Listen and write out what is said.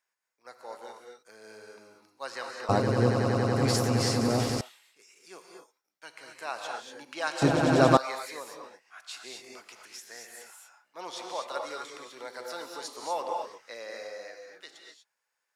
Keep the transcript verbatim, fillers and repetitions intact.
una cover eh, quasi ampia, tristissima. Io, io per carità, cioè, mi piace la variazione, ma accidenti, ma che tristezza. Ma non si può tradire lo spirito di una canzone in questo modo. Eh,